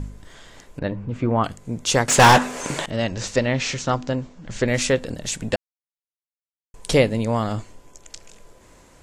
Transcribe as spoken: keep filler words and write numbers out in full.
And then if you want, you check that, and then just finish or something, or finish it, and then it should be done. Okay, then you wanna